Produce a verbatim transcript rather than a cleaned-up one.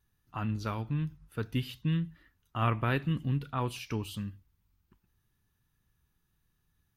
Ansaugen, verdichten, arbeiten und ausstoßen.